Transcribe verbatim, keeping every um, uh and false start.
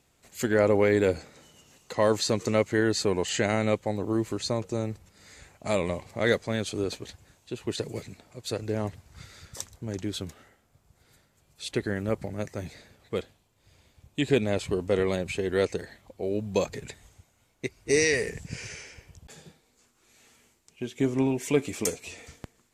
figure out a way to carve something up here so it'll shine up on the roof or something. I don't know. I got plans for this, but just wish that wasn't upside down. I might do some stickering up on that thing. But you couldn't ask for a better lampshade right there. Old bucket. Yeah. Just give it a little flicky flick.